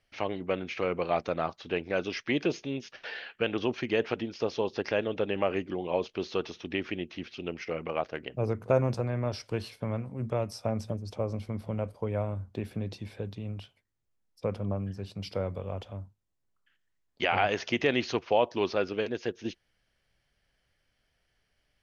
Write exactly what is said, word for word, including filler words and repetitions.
anfangen, über einen Steuerberater nachzudenken. Also spätestens, wenn du so viel Geld verdienst, dass du aus der Kleinunternehmerregelung raus bist, solltest du definitiv zu einem Steuerberater gehen. Also Kleinunternehmer, sprich, wenn man über zweiundzwanzigtausendfünfhundert pro Jahr definitiv verdient, sollte man sich einen Steuerberater. Ja, Ja. es geht ja nicht sofort los. Also wenn es jetzt nicht